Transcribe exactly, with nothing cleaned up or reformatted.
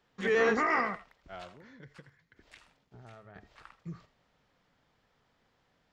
Ah bon? Alright.